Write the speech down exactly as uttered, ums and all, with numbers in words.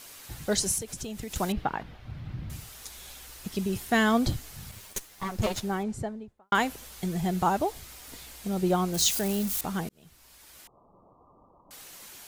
verses sixteen through twenty-five. It can be found on page nine seventy-five in the Hymn Bible, and it'll be on the screen behind me.